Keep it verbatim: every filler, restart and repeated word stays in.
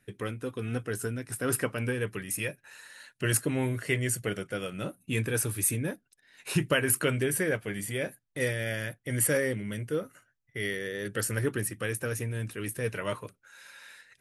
de pronto con una persona que estaba escapando de la policía, pero es como un genio superdotado, ¿no? Y entra a su oficina y para esconderse de la policía, eh, en ese momento, eh, el personaje principal estaba haciendo una entrevista de trabajo.